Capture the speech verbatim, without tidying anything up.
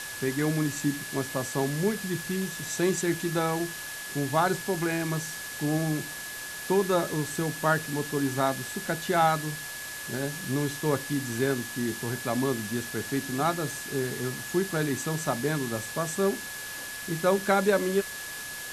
Peguei um município com uma situação muito difícil, sem certidão, com vários problemas, com todo o seu parque motorizado sucateado, né? Não estou aqui dizendo que estou reclamando de ex-prefeito, nada, eu fui para a eleição sabendo da situação, então cabe a mim